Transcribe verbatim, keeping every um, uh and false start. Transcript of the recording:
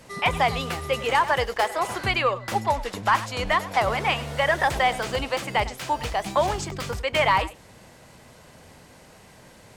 Essa linha seguirá para a educação superior. O ponto de partida é o Enem. Garanta acesso às universidades públicas ou institutos federais